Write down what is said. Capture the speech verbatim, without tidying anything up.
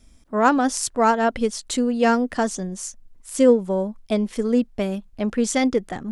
Ramas brought up his two young cousins, Silvo and Felipe, and presented them.